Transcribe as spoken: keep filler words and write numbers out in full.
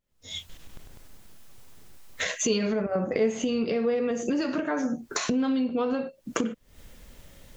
Sim, é verdade. É assim, eu é, mas, mas eu por acaso não me incomoda porque